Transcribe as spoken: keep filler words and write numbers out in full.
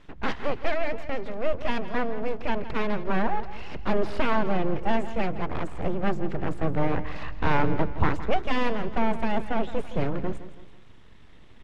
a heritage weekend, home weekend kind of mode. And Sheldon is here with us. He wasn't with us over um, the past weekend and Thursday, so he's here with us.